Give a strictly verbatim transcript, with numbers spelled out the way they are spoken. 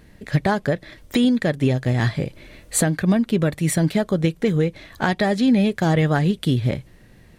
घटाकर तीन कर दिया गया है। संक्रमण की बढ़ती संख्या को देखते हुए आटाजी ने कार्यवाही की है।